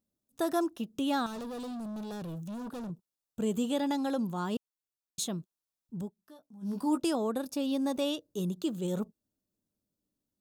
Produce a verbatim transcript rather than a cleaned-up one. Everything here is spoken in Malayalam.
പുസ്തകം കിട്ടിയ ആളുകളിൽ നിന്നുള്ള റിവ്യൂകളും പ്രതികരണങ്ങളും വായിച്ച ശേഷം ബുക്ക് മുൻകൂട്ടി ഓർഡർ ചെയ്യുന്നതേ എനിക്ക് വെറുപ്പ്.